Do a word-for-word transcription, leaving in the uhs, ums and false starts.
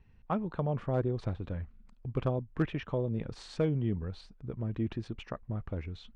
I will come on Friday or Saturday, but our British colony are so numerous that my duties obstruct my pleasures.